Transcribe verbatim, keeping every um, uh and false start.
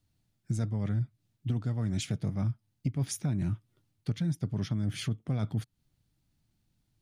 Zabory, druga wojna światowa i powstania to często poruszane wśród Polaków